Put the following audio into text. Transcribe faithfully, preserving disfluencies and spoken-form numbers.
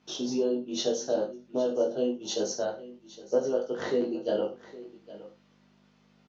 سوزی‌های بیش از حد، محبت‌های بیش از حد، بعضی وقتا خیلی کلام.